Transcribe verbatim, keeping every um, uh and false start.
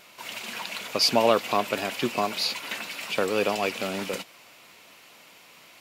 a smaller pump and have two pumps, which I really don't like doing, but